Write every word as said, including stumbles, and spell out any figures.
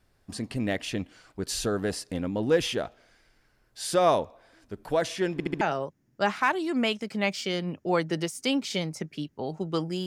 in connection with service in a militia. So the question... Be- oh, but how do you make the connection or the distinction to people who believe